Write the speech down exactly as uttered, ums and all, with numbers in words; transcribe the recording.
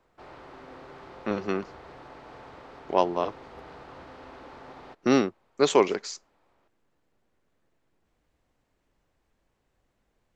Hı hı. Vallahi. Hı. Ne soracaksın?